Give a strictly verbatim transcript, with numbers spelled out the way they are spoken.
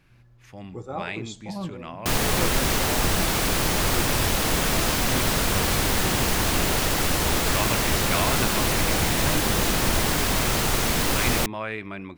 Vom Without Wein bis zur Nahrung. Mal, mein,